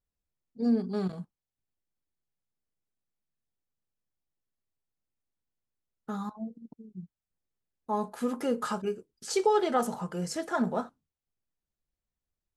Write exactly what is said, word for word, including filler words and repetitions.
응, 응. 아, 아, 그렇게 가기, 시골이라서 가기 싫다는 거야?